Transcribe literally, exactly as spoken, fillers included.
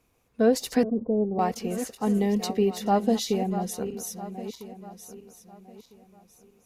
Most present-day Lawatis are known to be twelver Shia Muslims.